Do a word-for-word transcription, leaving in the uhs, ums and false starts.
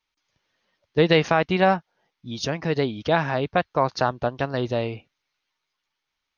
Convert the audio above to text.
你哋快啲啦!姨丈佢哋而家喺北角站等緊你哋